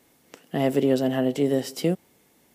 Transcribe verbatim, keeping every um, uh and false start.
I have videos on how to do this too.